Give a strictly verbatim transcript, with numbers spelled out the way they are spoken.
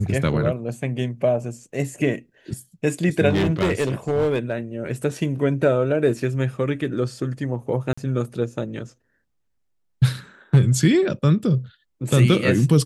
que Está bueno. jugarlo, está en Game Pass. Es, es que Es, es está en Game literalmente Pass, el sí, sí. juego del año. Está a cincuenta dólares y es mejor que los últimos juegos casi en los tres años. ¿Sí? ¿A tanto? ¿Tanto? Sí, Ay, es, Pues